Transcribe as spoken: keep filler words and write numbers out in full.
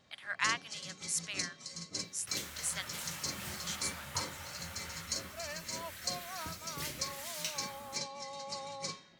In her agony of despair, sleep descended. She slept.